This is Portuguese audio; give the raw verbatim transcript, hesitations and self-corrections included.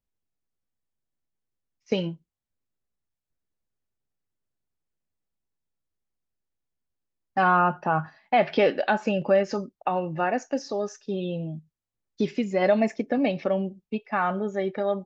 Sim. Ah, tá. É, porque, assim, conheço ah, várias pessoas que, que fizeram, mas que também foram picadas aí pela,